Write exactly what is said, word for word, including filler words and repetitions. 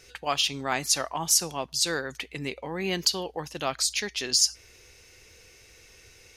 Washing rites are also observed in the Oriental Orthodox churches.